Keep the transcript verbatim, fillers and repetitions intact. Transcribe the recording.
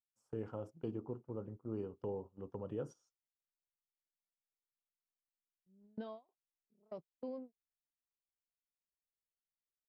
cejas, vello corporal incluido, todo, ¿lo tomarías? No, rotundo.